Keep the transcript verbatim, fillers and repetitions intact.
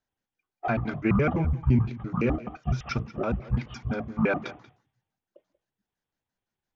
Eine Währung, die nicht gewährt, ist schon bald nichts mehr wert.